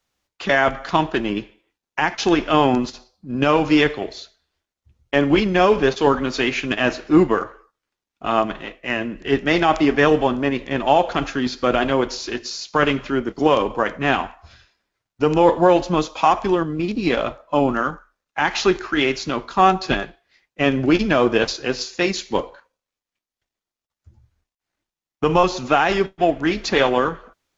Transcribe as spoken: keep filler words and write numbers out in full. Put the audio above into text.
cab company actually owns no vehicles. And we know this organization as Uber. Um, and it may not be available in many, in all countries, but I know it's it's spreading through the globe right now. The more, world's most popular media owner actually creates no content, and we know this as Facebook. The most valuable retailer